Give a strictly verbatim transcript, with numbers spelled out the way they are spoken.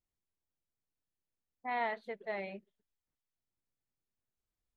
হ্যাঁ সেটাই।